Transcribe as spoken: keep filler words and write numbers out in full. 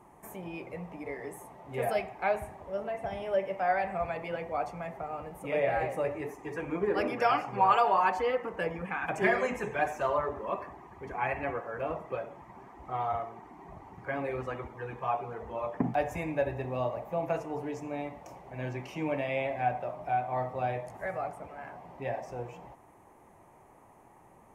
see in theaters. Because, yeah. like, I was, wasn't I telling you, like, if I were at home, I'd be, like, watching my phone and stuff yeah, like yeah. that. Yeah, it's like, it's it's a movie that... Like, you don't want to watch it, but then you have apparently to. Apparently, it's a bestseller book, which I had never heard of, but, um, apparently it was, like, a really popular book. I'd seen that it did well at, like, film festivals recently, and there was a Q and A at the at ArcLight. Or I blocked some of that. Yeah, so...